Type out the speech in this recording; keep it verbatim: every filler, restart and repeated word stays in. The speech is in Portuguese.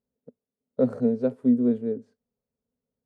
Aham, já fui duas vezes.